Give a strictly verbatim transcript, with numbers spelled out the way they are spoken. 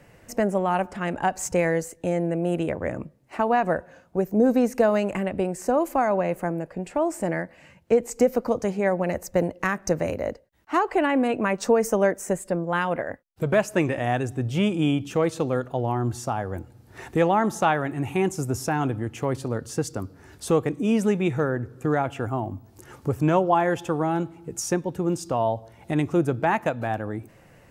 Spends a lot of time upstairs in the media room. However, with movies going and it being so far away from the control center, it's difficult to hear when it's been activated. How can I make my Choice Alert system louder? The best thing to add is the G E Choice Alert Alarm Siren. The alarm siren enhances the sound of your Choice Alert system, so it can easily be heard throughout your home. With no wires to run, it's simple to install and includes a backup battery.